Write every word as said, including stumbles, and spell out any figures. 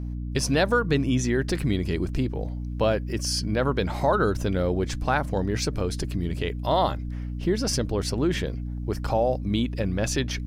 It's never been easier to communicate with people, but it's never been harder to know which platform you're supposed to communicate on. Here's a simpler solution. With call, meet, and message